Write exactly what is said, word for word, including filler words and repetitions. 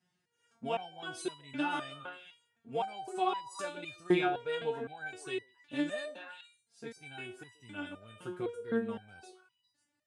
one oh one seventy-nine, one oh five seventy-three Alabama over Morehead State, and then sixty-nine fifty-nine, a win for Coach Beard, no miss.